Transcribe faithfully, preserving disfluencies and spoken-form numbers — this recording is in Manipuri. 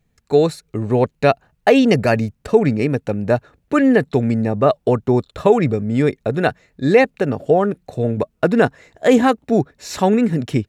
ꯀꯣꯁꯠ ꯔꯣꯗꯇ ꯑꯩꯅ ꯒꯥꯔꯤ ꯊꯧꯔꯤꯉꯩ ꯃꯇꯝꯗ ꯄꯨꯟꯅ ꯇꯣꯡꯃꯤꯟꯅꯕ ꯑꯣꯇꯣ ꯊꯧꯔꯤꯕ ꯃꯤꯑꯣꯏ ꯑꯗꯨꯅ ꯂꯦꯞꯇꯅ ꯍꯣꯔꯟ ꯈꯣꯡꯕ ꯑꯗꯨꯅ ꯑꯩꯍꯥꯛꯄꯨ ꯁꯥꯎꯅꯤꯡꯍꯟꯈꯤ ꯫